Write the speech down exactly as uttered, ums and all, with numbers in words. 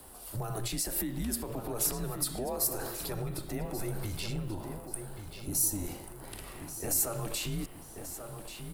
Uma notícia feliz para a população de Matos Costa, que há muito tempo vem pedindo esse, essa notícia.